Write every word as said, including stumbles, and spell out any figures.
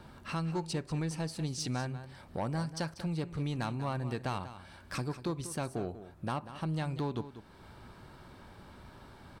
한국 제품을 살 수는 있지만 워낙 짝퉁 제품이 난무하는 데다 가격도 비싸고 납 함량도 높